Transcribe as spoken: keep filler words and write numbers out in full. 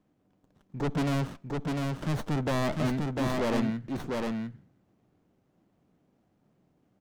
Gopinath, Gopinath, Kasturba and Iswaran, Iswaran.